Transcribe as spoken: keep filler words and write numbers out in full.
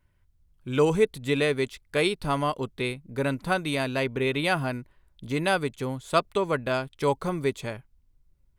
ਲੋਹਿਤ ਜ਼ਿਲ੍ਹੇ ਵਿੱਚ ਕਈ ਥਾਵਾਂ ਉੱਤੇ ਗ੍ਰੰਥਾਂ ਦੀਆਂ ਲਾਇਬ੍ਰੇਰੀਆਂ ਹਨ, ਜਿਨ੍ਹਾਂ ਵਿੱਚੋਂ ਸਭ ਤੋਂ ਵੱਡਾ ਚੌਖਮ ਵਿੱਚ ਹੈ।